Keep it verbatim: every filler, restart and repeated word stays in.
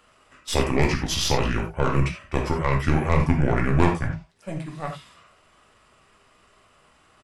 Psychological Society of Ireland, Doctor Alan Keoghan, good morning and welcome. Thank you, Pat.